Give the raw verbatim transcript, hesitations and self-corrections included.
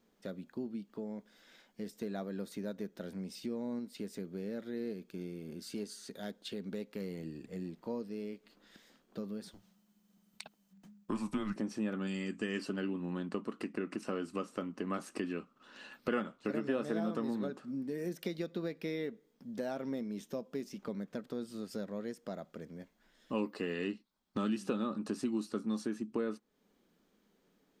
bicúbico, este, la velocidad de transmisión, si es E B R, que si es H M V, que el, el codec, todo eso. Pues tienes que enseñarme de eso en algún momento porque creo que sabes bastante más que yo. Pero bueno, yo creo que va a ser en otro momento. Es que yo tuve que darme mis topes y cometer todos esos errores para aprender. Ok. No, listo, ¿no? Entonces si gustas, no sé si puedas